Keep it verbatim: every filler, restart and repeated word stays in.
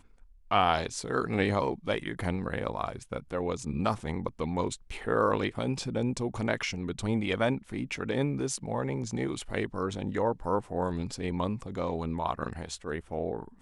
I certainly hope that you can realize that there was nothing but the most purely coincidental connection between the event featured in this morning's newspapers and your performance a month ago in Modern History four.